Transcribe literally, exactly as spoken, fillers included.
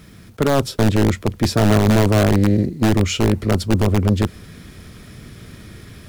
prac, będzie już podpisana umowa i, i ruszy plac budowy, będzie